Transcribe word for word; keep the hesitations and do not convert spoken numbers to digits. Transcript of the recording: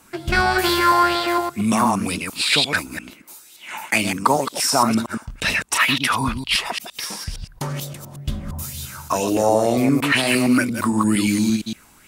Mom went shopping and got some potato chips. Along came Gree